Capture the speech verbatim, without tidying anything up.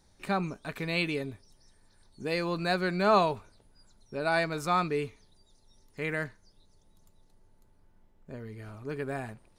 become a Canadian, they will never know that I am a zombie. Hater. There we go. Look at that.